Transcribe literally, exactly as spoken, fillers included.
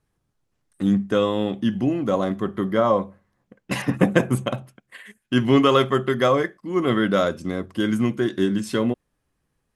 Então, e bunda lá em Portugal. Exato. E bunda lá em Portugal é cu, na verdade, né? Porque eles não têm, eles chamam.